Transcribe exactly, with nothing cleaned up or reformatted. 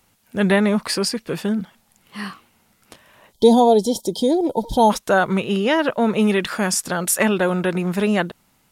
Den är också superfin. Ja. Det har varit jättekul att prata med er om Ingrid Sjöstrands Elda under din vrede.